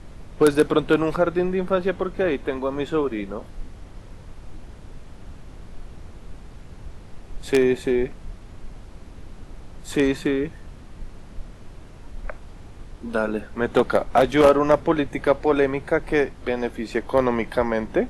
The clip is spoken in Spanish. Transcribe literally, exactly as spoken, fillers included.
Pues de pronto en un jardín de infancia porque ahí tengo a mi sobrino. Sí, sí, sí, sí. Dale, me toca ayudar una política polémica que beneficie económicamente.